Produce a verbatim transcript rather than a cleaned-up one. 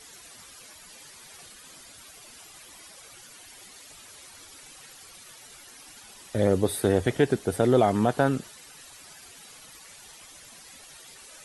آه، بص، هي فكرة التسلل عامة.